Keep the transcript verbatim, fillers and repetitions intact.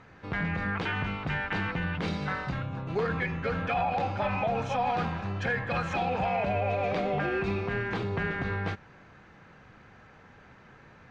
Working good dog, come on son, take us all home.